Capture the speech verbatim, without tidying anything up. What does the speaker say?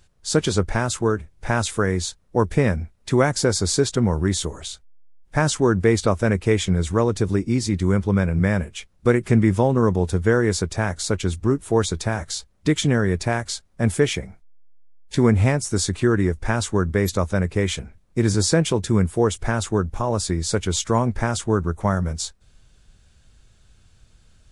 such as a password, passphrase, or PIN, to access a system or resource. Password-based authentication is relatively easy to implement and manage, but it can be vulnerable to various attacks such as brute force attacks, dictionary attacks, and phishing. To enhance the security of password-based authentication, it is essential to enforce password policies such as strong password requirements,